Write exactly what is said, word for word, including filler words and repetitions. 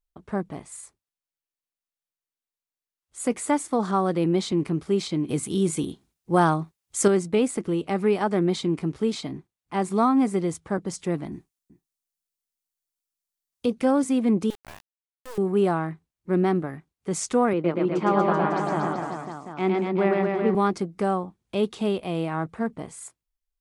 Purpose. Successful holiday mission completion is easy. Well, so is basically every other mission completion, as long as it is purpose-driven. It goes even deeper. Who we are, remember, the story that we tell about ourselves, and, and where we want to go, aka our purpose.